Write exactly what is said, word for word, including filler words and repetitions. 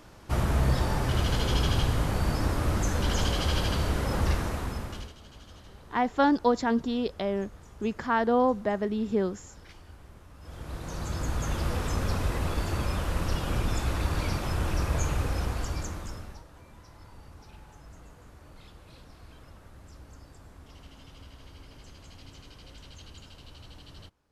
Ivan Old Chang Kee and Ricardo Beverly Hills.